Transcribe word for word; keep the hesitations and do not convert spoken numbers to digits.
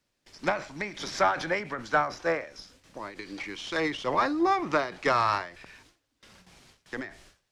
Not for me, it's for Sergeant Abrams downstairs. Why didn't you say so? I love that guy. Come here.